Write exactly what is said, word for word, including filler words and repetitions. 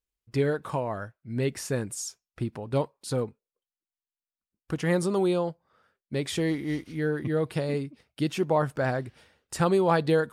Derek Carr makes sense, people. Don't so put your hands on the wheel. Make sure you're you're, you're okay. Get your barf bag. Tell me why Derek